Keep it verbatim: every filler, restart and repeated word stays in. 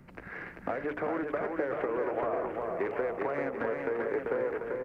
I just hold it back there for a little while. If they're playing, if they, if they